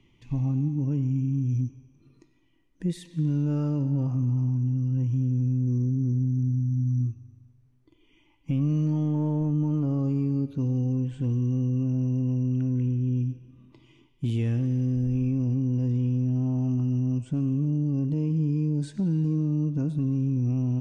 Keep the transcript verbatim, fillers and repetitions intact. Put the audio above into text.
الرجيم بسم الله الرحمن الرحيم إن الله وملائكته يصلون على النبي يا أيها الذين آمنوا صلوا عليه وسلموا تسليما